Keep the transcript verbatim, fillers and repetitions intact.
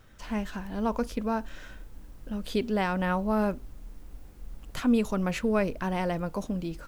ใช่ค่ะแล้วเราก็คิดว่าเราคิดแล้วนะว่าถ้ามีคนมาช่วยอะไรอะไรมันก็คงดี